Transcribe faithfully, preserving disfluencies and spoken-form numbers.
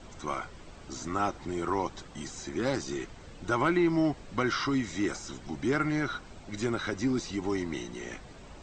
Знатный род и связи давали ему большой вес в губерниях, где находилось его имение.